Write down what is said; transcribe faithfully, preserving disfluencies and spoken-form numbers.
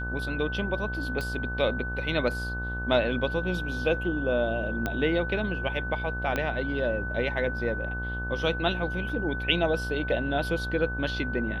وسندوتشين بطاطس بس بالط... بالطحينه بس. ما البطاطس بالذات ال- المقليه وكده مش بحب احط عليها اي اي حاجات زياده يعني، وشويه ملح وفلفل وطحينه بس، ايه كانها صوص كده تمشي الدنيا يعني.